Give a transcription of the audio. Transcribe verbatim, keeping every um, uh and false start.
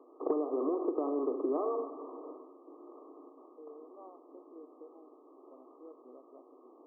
¿Escuelas de música han investigado? Eh, no, sé que hemos conocido que da clases.